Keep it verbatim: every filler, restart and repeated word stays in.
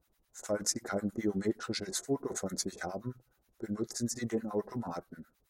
Falls Sie kein biometrisches Foto von sich haben, benutzen Sie den Automaten.